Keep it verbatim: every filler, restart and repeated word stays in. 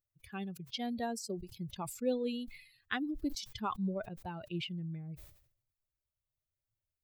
kind of agenda so we can talk freely. I'm hoping to talk more about Asian American